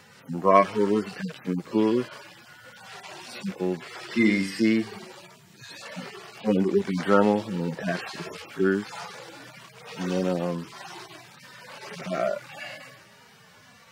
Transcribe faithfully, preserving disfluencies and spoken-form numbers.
Murahoros and Simcoe, Simcoe P D C, on the open Dremel, and then attached to the screws. And then, um, uh,